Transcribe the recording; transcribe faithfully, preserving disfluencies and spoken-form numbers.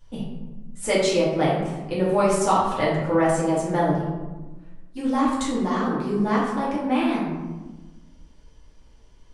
said she at length, in a voice soft and caressing as a melody. "You laugh too loud, you laugh like a man."